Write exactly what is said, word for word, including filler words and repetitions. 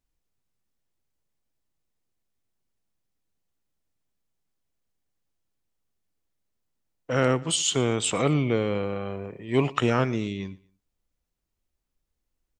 أه بص، آه، سؤال آه، يلقي يعني